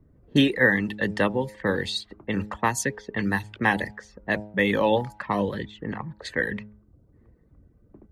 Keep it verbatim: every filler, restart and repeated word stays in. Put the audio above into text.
He earned a double first in Classics and Mathematics at Balliol College in Oxford.